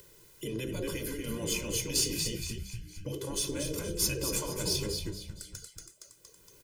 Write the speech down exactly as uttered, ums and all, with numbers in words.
Il n'est pas prévu de mention spécifique pour transmettre cette information.